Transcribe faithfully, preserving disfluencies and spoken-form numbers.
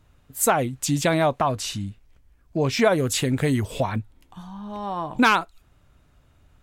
债即将要到期，我需要有钱可以还。哦，那